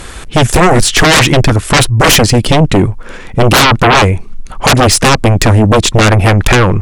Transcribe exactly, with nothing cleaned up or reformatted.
He threw its charge into the first bushes he came to, and galloped away, hardly stopping till he reached Nottingham town.